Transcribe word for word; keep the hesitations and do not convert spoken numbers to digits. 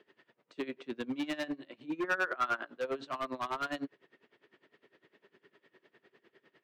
To, to the men here, uh, those online,